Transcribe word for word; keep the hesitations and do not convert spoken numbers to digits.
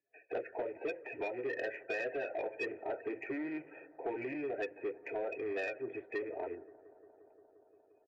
Das Konzept wandte er später auf den Acetylcholinerezeptor im Nervensystem an.